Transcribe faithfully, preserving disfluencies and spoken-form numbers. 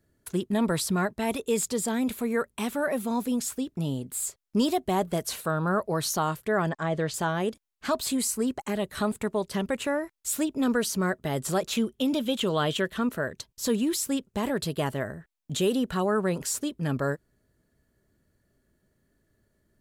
Sleep Number Smart Bed is designed for your ever-evolving sleep needs. Need a bed that's firmer or softer on either side? Helps you sleep at a comfortable temperature? Sleep Number Smart Beds let you individualize your comfort, so you sleep better together. J D Power ranks Sleep Number